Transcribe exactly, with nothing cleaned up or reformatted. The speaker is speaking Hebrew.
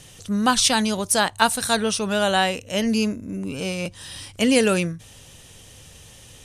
מה שאני רוצה, אף אחד לא שומר עליי, אין לי, אה, אין לי אלוהים.